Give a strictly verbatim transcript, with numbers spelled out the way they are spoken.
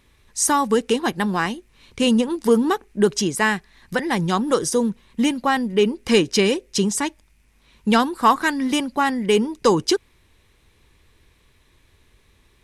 So với kế hoạch năm ngoái, thì những vướng mắc được chỉ ra vẫn là nhóm nội dung liên quan đến thể chế, chính sách, nhóm khó khăn liên quan đến tổ chức